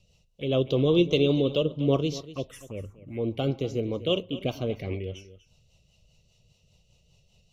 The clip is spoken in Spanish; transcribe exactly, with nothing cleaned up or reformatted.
El automóvil tenía un motor Morris Oxford, montantes del motor y caja de cambios.